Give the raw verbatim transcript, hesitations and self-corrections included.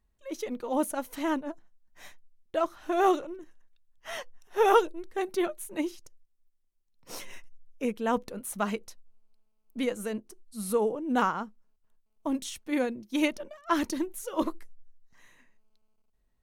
nicht in großer Ferne. Doch hören, hören könnt ihr uns nicht. Ihr glaubt uns weit. Wir sind so nah und spüren jeden Atemzug.